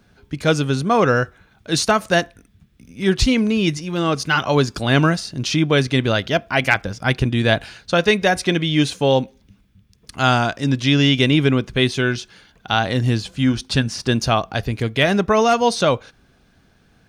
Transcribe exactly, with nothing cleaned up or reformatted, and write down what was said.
because of his motor is stuff that your team needs, even though it's not always glamorous. And Tshiebwe is going to be like, yep, I got this. I can do that. So I think that's going to be useful uh, in the G League and even with the Pacers uh, in his few stints. I think he'll get in the pro level. So